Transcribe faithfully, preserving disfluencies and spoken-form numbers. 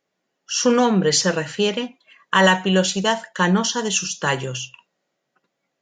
Su nombre se refiere a la pilosidad canosa de sus tallos.